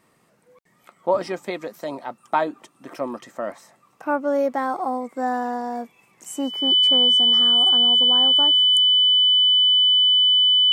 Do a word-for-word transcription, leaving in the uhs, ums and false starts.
What is your favourite thing about the Cromarty Firth? Probably about all the sea creatures and how and all the wildlife.